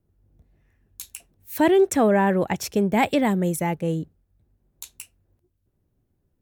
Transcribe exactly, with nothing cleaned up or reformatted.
Farin tauraro a cikin da'ira mai zagaye.